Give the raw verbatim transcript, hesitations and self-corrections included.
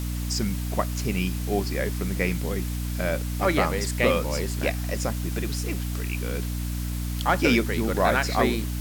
some quite tinny audio from the Game Boy. Uh, oh yeah, but it's Game but, Boy, isn't it? Yeah, exactly. But it was it was pretty good. I thought yeah, it was pretty good. Right. And actually,